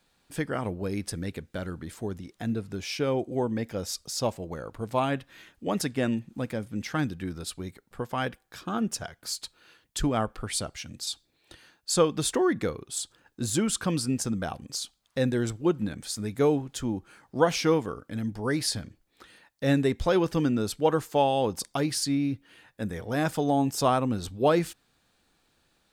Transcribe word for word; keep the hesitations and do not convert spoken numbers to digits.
figure out a way to make it better before the end of the show, or make us self-aware. Provide, once again, like I've been trying to do this week, provide context to our perceptions. So the story goes, Zeus comes into the mountains, and there's wood nymphs, and they go to rush over and embrace him. And they play with him in this waterfall, it's icy, and they laugh alongside him. His wife